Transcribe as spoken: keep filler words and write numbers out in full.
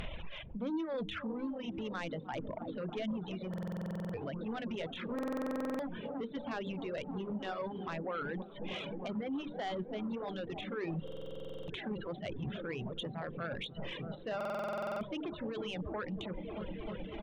then you will truly be my disciple. So again, he's using, like, you want to be a true, this is how you do it. You know my words. And then he says, then you will know the truth. The truth will set you free, which is our verse. So I think it's really important to